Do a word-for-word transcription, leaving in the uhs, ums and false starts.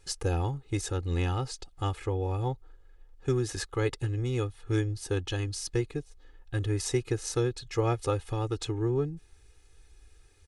"Stell," he suddenly asked, after a while, "who is this great enemy of whom Sir James speaketh, and who seeketh so to drive thy father to ruin?"